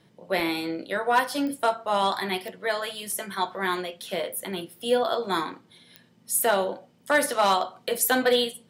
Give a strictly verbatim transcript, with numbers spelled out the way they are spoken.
when you're watching football and I could really use some help around the kids and I feel alone. So first of all, if somebody's